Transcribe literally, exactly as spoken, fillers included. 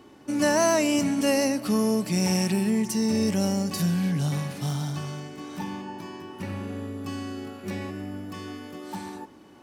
나인데 고개를 들어 둘러봐